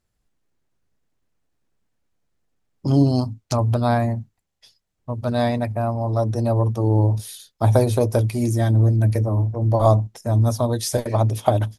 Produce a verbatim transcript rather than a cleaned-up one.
مم. ربنا يعين. ربنا يعينك يا عم، والله الدنيا برضو محتاجة شوية تركيز يعني بينا كده وبين بعض، يعني الناس ما بقتش سايبة حد في حاله.